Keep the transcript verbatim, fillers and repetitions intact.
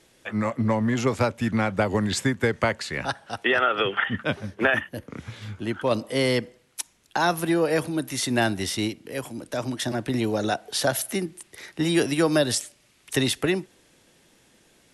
Νο, νομίζω θα την ανταγωνιστείτε επάξια. Για να δούμε. Ναι. Λοιπόν, ε, αύριο έχουμε τη συνάντηση. Έχουμε, τα έχουμε ξαναπεί λίγο, αλλά σε αυτήν δύο, δύο μέρες, τρεις πριν,